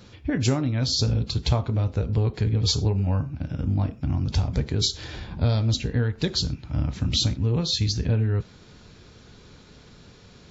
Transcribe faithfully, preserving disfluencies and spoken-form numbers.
Here joining us uh, to talk about that book, uh, give us a little more enlightenment on the topic, is uh, Mister Eric Dixon uh, from Saint Louis. He's the editor of